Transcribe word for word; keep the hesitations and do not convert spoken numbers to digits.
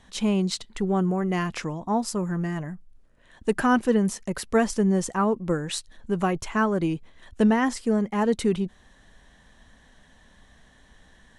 changed to one more natural, also her manner. The confidence expressed in this outburst, the vitality, the masculine attitude he